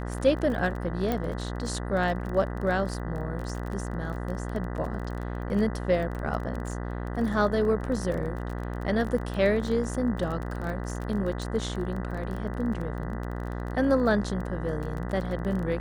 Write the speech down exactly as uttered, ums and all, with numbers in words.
Stepan Arkadyevitch described what grouse moors this Malthus had bought in the Tver province, and how they were preserved, and of the carriages and dog-carts in which the shooting party had been driven, and the luncheon pavilion that had been rigged